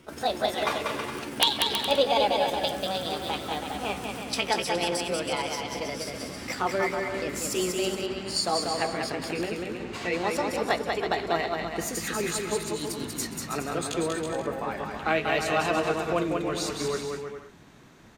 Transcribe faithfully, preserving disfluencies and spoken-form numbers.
Play Wizard. Maybe better than a big blingy effect. Check out some names tour, guys. It's covered in seasoning, salt, and pepper, and some cumin. Hey, you want something? Take a bite, take a bite. Go ahead. This is how you're supposed to eat meat on a metal skewer over fire. Alright, guys, so I have about twenty more skewers.